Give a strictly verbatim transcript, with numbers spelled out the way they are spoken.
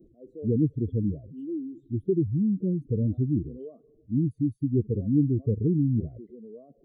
y a nuestros aliados. Ustedes nunca estarán seguros. ISIS sigue perdiendo terreno en Irak.